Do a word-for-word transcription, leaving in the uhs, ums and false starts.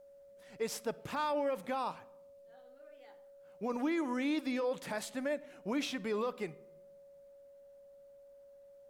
It's the power of God. Hallelujah. When we read the Old Testament, we should be looking,